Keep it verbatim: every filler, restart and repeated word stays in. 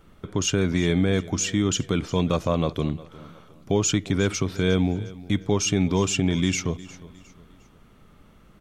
Πόσε διεμέ εκουσίως υπελθόντα θάνατον, πώς εκειδεύσω Θεέ μου, ή πώς συνδώσιν ηλίσω.